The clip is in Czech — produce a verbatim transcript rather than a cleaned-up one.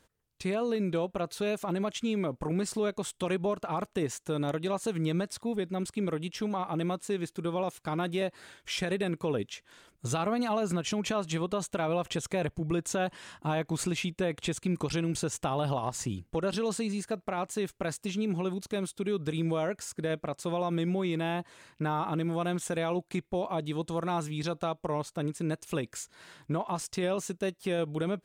Tia Lindo pracuje v animačním průmyslu jako storyboard artist. Narodila se v Německu vietnamským rodičům a animaci vystudovala v Kanadě v Sheridan College. Zároveň ale značnou část života strávila v České republice a jak uslyšíte, k českým kořenům se stále hlásí. Podařilo se jí získat práci v prestižním hollywoodském studiu DreamWorks, kde pracovala mimo jiné na animovaném seriálu Kipo a divotvorná zvířata pro stanici Netflix. No a s Tiel si teď budeme